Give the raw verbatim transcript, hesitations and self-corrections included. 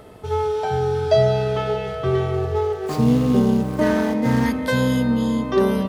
小さな君と